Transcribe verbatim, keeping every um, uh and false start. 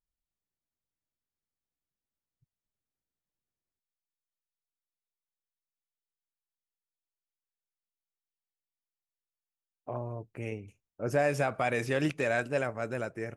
Ok. O sea, desapareció literal de la faz de la Tierra.